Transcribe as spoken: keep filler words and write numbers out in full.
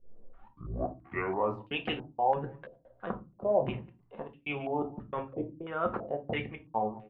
There was drink involved. I called him, and he would come pick me up and take me home.